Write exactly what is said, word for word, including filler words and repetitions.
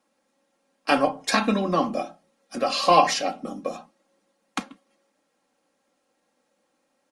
an octagonal number and a Harshad number.